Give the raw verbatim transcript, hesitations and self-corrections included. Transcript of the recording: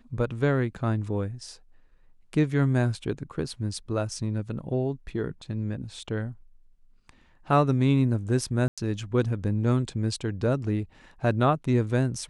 but very kind voice, give your master the Christmas blessing of an old Puritan minister. How the meaning of this message would have been known to Mister Dudley had not the events